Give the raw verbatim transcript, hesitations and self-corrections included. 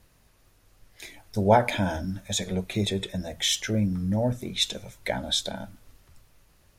The Wakhan is located in the extreme northeast of Afghanistan.